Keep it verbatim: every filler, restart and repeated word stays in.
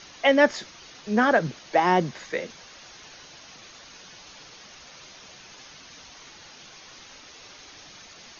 And that's not a bad thing.